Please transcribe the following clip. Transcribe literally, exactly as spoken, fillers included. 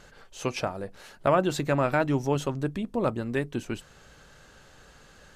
sociale. La radio si chiama Radio Voice of the People, abbiamo detto i suoi